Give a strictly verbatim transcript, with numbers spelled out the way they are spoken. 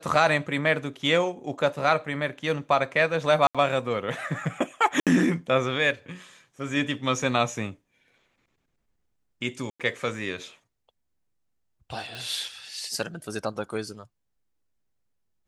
aterrarem primeiro do que eu, o que aterrar primeiro que eu no paraquedas leva à Barra de Ouro. Estás a ver? Fazia tipo uma cena assim. E tu, o que é que fazias? Pá, eu, sinceramente, fazer tanta coisa, não.